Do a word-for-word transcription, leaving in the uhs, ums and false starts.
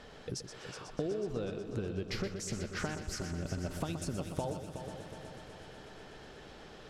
All the, the, the tricks and the traps and the, and the feints and the fault